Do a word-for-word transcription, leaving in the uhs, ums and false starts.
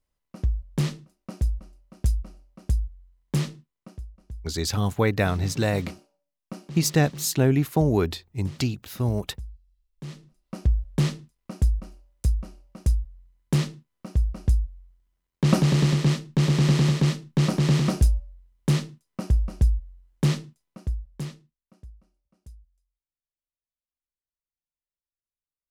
Was it halfway down his leg? He stepped slowly forward in deep thought.